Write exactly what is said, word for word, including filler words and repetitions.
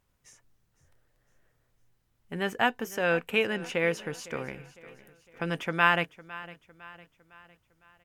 In this episode, Caitlin shares her story, from the traumatic